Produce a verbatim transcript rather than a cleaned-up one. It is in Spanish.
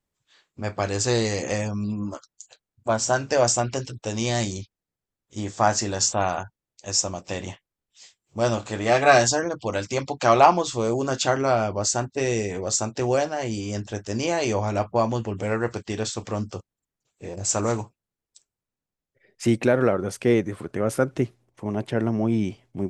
Me parece em, bastante, bastante entretenida y, y fácil esta, esta materia. Bueno, quería agradecerle por el tiempo que hablamos. Fue una charla bastante, bastante buena y entretenida y ojalá podamos volver a repetir esto pronto. Eh, hasta luego. Sí, claro, la verdad es que disfruté bastante. Fue una charla muy, muy